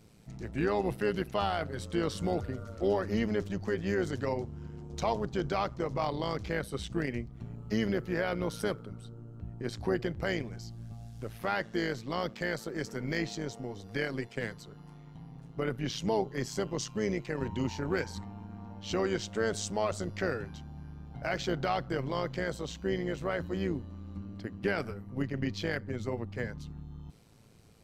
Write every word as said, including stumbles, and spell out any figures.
If you're over fifty-five and still smoking, or even if you quit years ago, talk with your doctor about lung cancer screening, even if you have no symptoms. It's quick and painless. The fact is, lung cancer is the nation's most deadly cancer. But if you smoke, a simple screening can reduce your risk. Show your strength, smarts, and courage. Ask your doctor if lung cancer screening is right for you. Together, we can be champions over cancer.